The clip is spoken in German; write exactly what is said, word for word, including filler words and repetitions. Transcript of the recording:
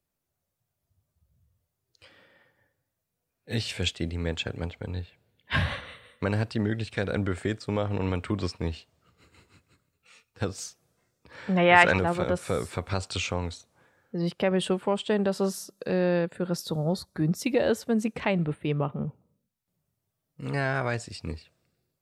Ich verstehe die Menschheit manchmal nicht. Man hat die Möglichkeit, ein Buffet zu machen und man tut es nicht. Das naja, ist eine ich glaube, ver- das, ver- verpasste Chance. Also ich kann mir schon vorstellen, dass es äh, für Restaurants günstiger ist, wenn sie kein Buffet machen. Ja, weiß ich nicht.